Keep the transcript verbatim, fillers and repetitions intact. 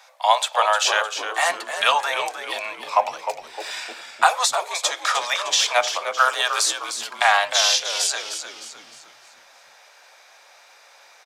entrepreneurship, and building in public. I was talking to Colleen Schnettler earlier this week, and she said...